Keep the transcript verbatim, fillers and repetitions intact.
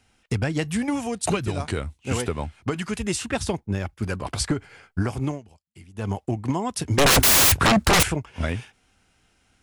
Eh ben, il y a du nouveau de ce côté-là. Quoi donc, justement? Ouais. Bah, du côté des super centenaires, tout d'abord, parce que leur nombre, évidemment, augmente, mais plus profond. Oui.